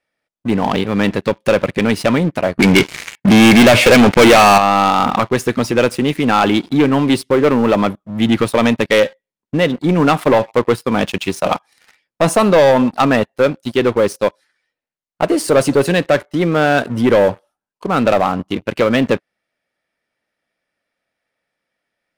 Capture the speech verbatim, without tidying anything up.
di noi, ovviamente top tre perché noi siamo in tre, quindi vi, vi lasceremo poi a, a queste considerazioni finali. Io non vi spoilerò nulla, ma vi dico solamente che nel, in una flop questo match ci sarà. Passando a Matt, ti chiedo questo. Adesso la situazione tag team di Raw, come andrà avanti? Perché ovviamente